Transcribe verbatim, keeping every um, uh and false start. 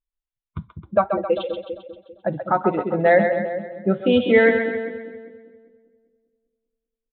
documentation. I just copied it from there. You'll see here